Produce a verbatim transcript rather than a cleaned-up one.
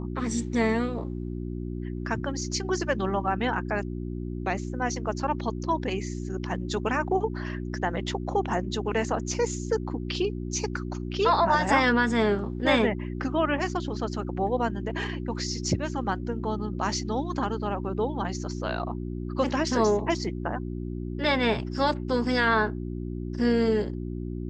아 진짜요? 가끔씩 친구 집에 놀러 가면 아까 말씀하신 것처럼 버터 베이스 반죽을 하고 그다음에 초코 반죽을 해서 체스 쿠키, 체크 어, 쿠키 어, 알아요? 맞아요, 맞아요. 네네, 네. 그거를 해서 줘서 저희가 먹어봤는데 역시 집에서 만든 거는 맛이 너무 다르더라고요. 너무 맛있었어요. 그것도 할 수, 그쵸. 할 수 있어요? 네네. 그것도 그냥 그